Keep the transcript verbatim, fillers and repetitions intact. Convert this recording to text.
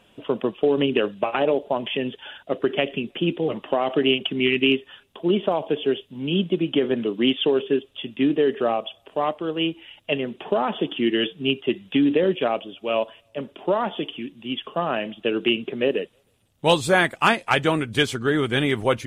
for performing their vital functions of protecting people and property in communities. Police officers need to be given the resources to do their jobs properly, and then prosecutors need to do their jobs as well and prosecute these crimes that are being committed. Well, Zach, I, I don't disagree with any of what you